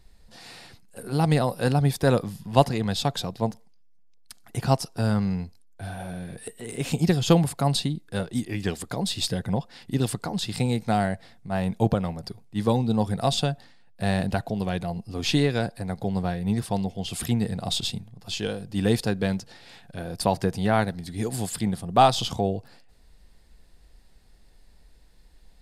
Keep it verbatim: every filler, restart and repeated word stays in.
Laat me, al, laat me je vertellen wat er in mijn zak zat. Want ik had... Um, uh, ik ging iedere zomervakantie... Uh, i- iedere vakantie, sterker nog. Iedere vakantie ging ik naar mijn opa en oma toe. Die woonden nog in Assen. En daar konden wij dan logeren. En dan konden wij in ieder geval nog onze vrienden in Assen zien. Want als je die leeftijd bent, uh, twaalf, dertien jaar... dan heb je natuurlijk heel veel vrienden van de basisschool...